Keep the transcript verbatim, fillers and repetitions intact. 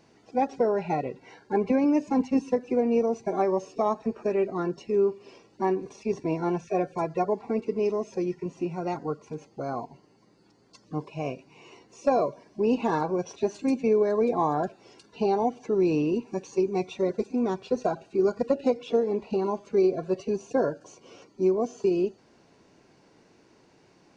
So that's where we're headed. I'm doing this on two circular needles, but I will stop and put it on two, on, excuse me, on a set of five double pointed needles so you can see how that works as well. Okay, so we have, let's just review where we are. Panel three, let's see, make sure everything matches up. If you look at the picture in panel three of the two circs, you will see